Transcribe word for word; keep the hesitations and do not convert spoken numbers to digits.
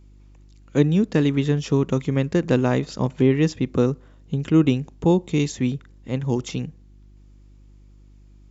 A New television Show documented The Lives of various People including Poh Kay Swee and Ho Ching